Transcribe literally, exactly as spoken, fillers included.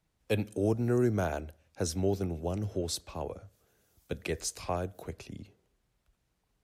An ordinary man has more than one horsepower, but gets tired quickly.